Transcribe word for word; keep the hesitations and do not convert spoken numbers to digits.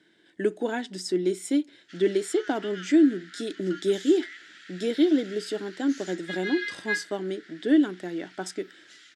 Le courage de se laisser, de laisser pardon, Dieu nous, gu- nous guérir, guérir les blessures internes pour être vraiment transformés de l'intérieur. Parce que